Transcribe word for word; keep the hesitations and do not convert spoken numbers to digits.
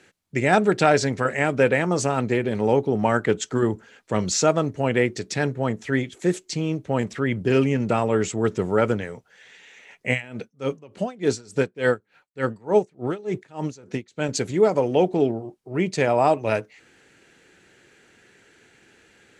The advertising for ad that Amazon did in local markets grew from seven point eight to ten point three, fifteen point three billion dollars worth of revenue. And the, the point is, is that their, their growth really comes at the expense. If you have a local retail outlet,